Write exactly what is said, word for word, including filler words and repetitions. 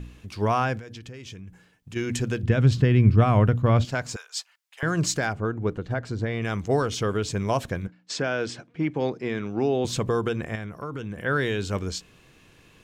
dry vegetation due to the devastating drought across Texas. Karen Stafford with the Texas A and M Forest Service in Lufkin says people in rural, suburban, and urban areas of the state